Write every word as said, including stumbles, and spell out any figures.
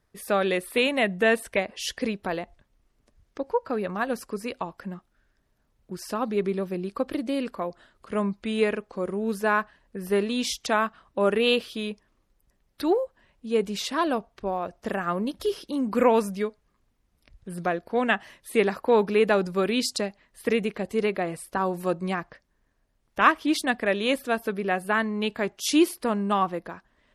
so lesene deske škripale. Pokukal je malo skozi okno. V sobi je bilo veliko pridelkov, krompir, koruza, zelišča, orehi. Tu je dišalo po travnikih in grozdju. Z balkona si je lahko ogledal dvorišče, sredi katerega je stal vodnjak. Ta hišna kraljestva so bila zanj nekaj čisto novega.